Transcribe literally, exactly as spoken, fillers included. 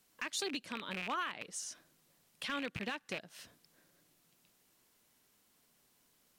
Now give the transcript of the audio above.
actually become unwise, counterproductive.